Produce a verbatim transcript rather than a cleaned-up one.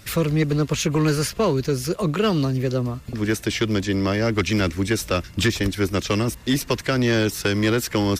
W formie będą poszczególne zespoły, to jest ogromna niewiadoma. dwudziesty siódmy dzień maja, godzina dwudziesta dziesięć wyznaczona i spotkanie z Mielecką